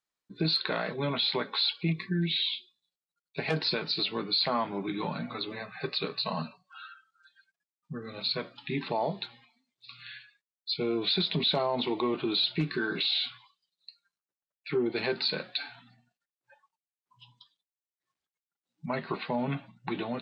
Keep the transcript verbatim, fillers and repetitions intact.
this guy, we want to select speakers. The headsets is where the sound will be going because we have headsets on. We're going to set default. So system sounds will go to the speakers through the headset. Microphone, we don't want